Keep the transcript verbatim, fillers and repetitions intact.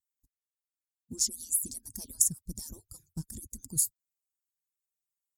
уже ездили на колесах по дорогам, покрытым густым